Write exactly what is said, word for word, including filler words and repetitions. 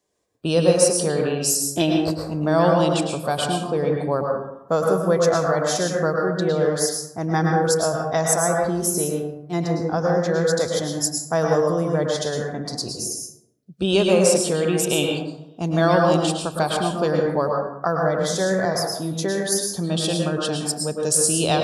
B of A Securities, Incorporated, and Merrill Lynch Professional Clearing Corporation, both of which are registered broker-dealers and members of S I P C and in other jurisdictions by locally registered entities. B of A Securities, Incorporated and Merrill Lynch Professional Clearing Corporation are registered as futures commission merchants with the C F